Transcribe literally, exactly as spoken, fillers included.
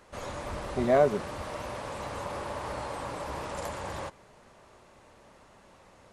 He has it.